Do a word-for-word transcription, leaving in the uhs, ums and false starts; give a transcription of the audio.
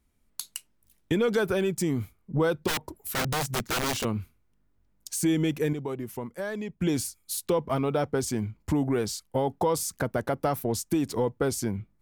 e no get anything wey talk for dis declaration say make anybody from any place stop another person progress or cause katakata for state or person.